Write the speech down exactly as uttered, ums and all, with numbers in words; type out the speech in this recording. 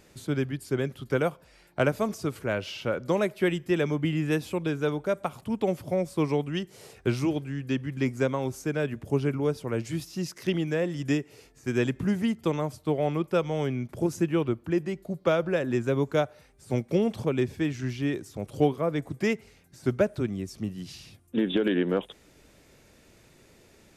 Ce début de semaine tout à l'heure, à la fin de ce flash. Dans l'actualité, la mobilisation des avocats partout en France aujourd'hui, jour du début de l'examen au Sénat du projet de loi sur la justice criminelle. L'idée, c'est d'aller plus vite en instaurant notamment une procédure de plaider coupable. Les avocats sont contre, les faits jugés sont trop graves. Écoutez ce bâtonnier ce midi. Les viols et les meurtres